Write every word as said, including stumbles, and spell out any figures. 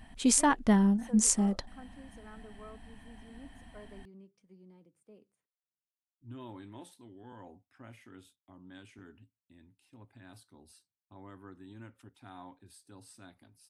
She sat down and said, countries around the world use these units, or are they unique to the United States? No, in most of the world, pressures are measured in kilopascals. However, the unit for tau is still seconds.